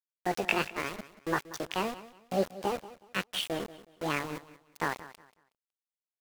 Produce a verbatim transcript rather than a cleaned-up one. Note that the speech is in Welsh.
ffotograffau, motigal, ryder, acsiwn, iawn, dod.